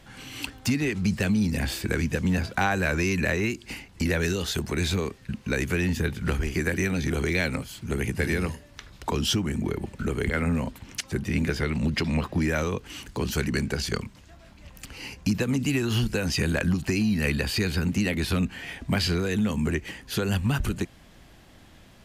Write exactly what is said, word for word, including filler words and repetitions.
Tiene vitaminas, las vitaminas A, la D, la E y la B doce, por eso la diferencia entre los vegetarianos y los veganos. Los vegetarianos consumen huevo, los veganos no. Se tienen que hacer mucho más cuidado con su alimentación. Y también tiene dos sustancias, la luteína y la zeaxantina, que son, más allá del nombre, son las más protectivas